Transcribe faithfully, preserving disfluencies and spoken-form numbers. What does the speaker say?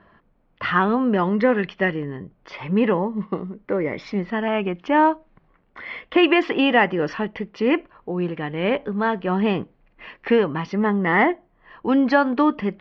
다음 명절을 기다리는 재미로 또 열심히 살아야겠죠? 케이비에스 이 라디오 설 특집 오 일간의 음악여행, 그 마지막 날 운전도 대,